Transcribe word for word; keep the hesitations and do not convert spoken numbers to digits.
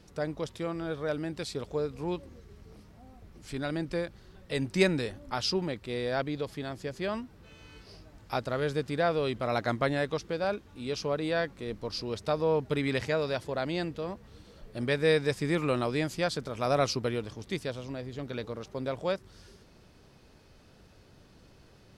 Está en cuestión realmente si el juez Ruth finalmente entiende, asume que ha habido financiación a través de Tirado y para la campaña de Cospedal, y eso haría que por su estado privilegiado de aforamiento, en vez de decidirlo en la audiencia, se trasladara al Superior de Justicia. Esa es una decisión que le corresponde al juez.